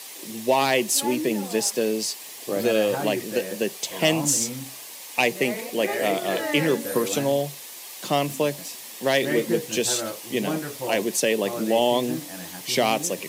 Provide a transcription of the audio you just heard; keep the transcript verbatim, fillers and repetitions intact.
wide sweeping vistas, right. the like the, the tense, I think, like uh, uh, interpersonal conflict, right? With, with just, you know, I would say like long shots, like